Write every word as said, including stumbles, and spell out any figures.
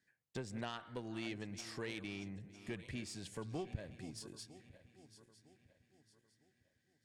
does not believe in trading good pieces for bullpen pieces.